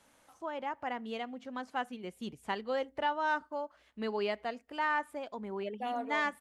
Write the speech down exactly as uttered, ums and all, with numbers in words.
Fuera, para mí era mucho más fácil decir, salgo del trabajo, me voy a tal clase o me voy al Claro. gimnasio.